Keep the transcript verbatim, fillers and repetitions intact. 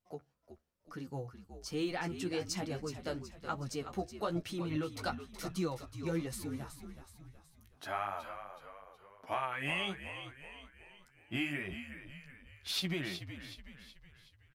그리고 제일 안쪽에 자리하고 있던 아버지의 복권 비밀 노트가 드디어 열렸습니다. 자, 봐이. 일, 십일,